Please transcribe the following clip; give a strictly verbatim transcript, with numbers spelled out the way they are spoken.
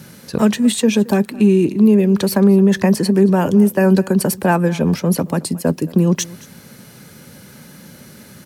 Co? Oczywiście, że tak i nie wiem, czasami mieszkańcy sobie chyba nie zdają do końca sprawy, że muszą zapłacić za tych nieuczciwych